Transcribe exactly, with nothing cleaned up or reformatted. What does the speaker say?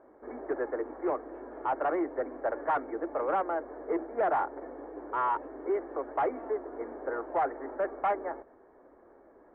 servicio de televisión, a través del intercambio de programas, enviará a estos países, entre los cuales está España,